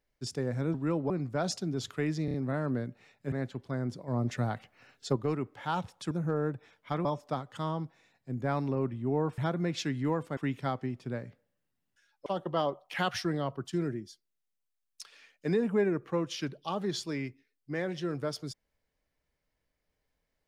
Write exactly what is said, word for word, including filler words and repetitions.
to stay ahead of the real world, invest in this crazy environment, and financial plans are on track. So go to Path to the Herd, how to wealth dot com, and download your how to make sure your free copy today. I'll talk about capturing opportunities. An integrated approach should obviously manage your investments